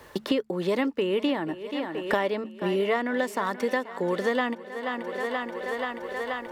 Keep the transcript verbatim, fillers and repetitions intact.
എനിക്ക് ഉയരം പേടിയാണ്. കാര്യം വീഴാനുള്ള സാധ്യത കൂടുതലാണ്.